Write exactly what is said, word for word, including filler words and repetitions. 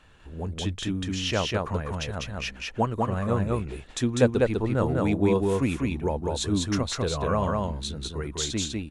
wanted to shout the cry of challenge, one cry only, to let the people know we were free robbers who trusted our arms in the great sea.